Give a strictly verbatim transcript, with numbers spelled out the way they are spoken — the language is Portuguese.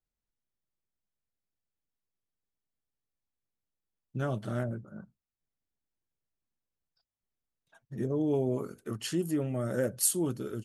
Não, tá. Eu, eu tive uma. É absurdo.